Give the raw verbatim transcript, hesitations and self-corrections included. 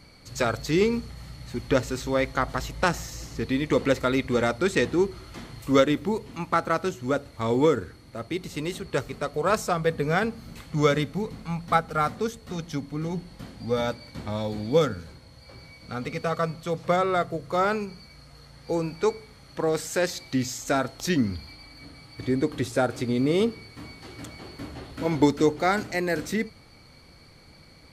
charging sudah sesuai kapasitas. Jadi ini dua belas kali dua ratus yaitu dua ribu empat ratus watt hour. Tapi di sini sudah kita kuras sampai dengan dua ribu empat ratus tujuh puluh watt hour. Nanti kita akan coba lakukan untuk proses discharging. Jadi untuk discharging ini membutuhkan energi